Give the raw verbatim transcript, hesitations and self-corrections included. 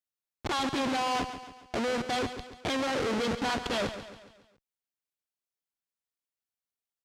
Fabulous results ever in the market.